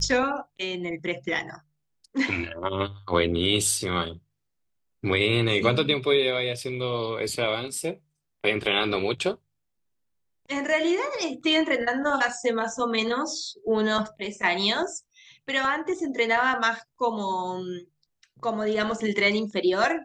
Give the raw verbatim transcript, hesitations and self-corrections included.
hecho en el preesplano. No, buenísima. Bueno, ¿y cuánto Sí. tiempo lleváis haciendo ese avance? ¿Vais entrenando mucho? En realidad estoy entrenando hace más o menos unos tres años, pero antes entrenaba más como, como digamos, el tren inferior,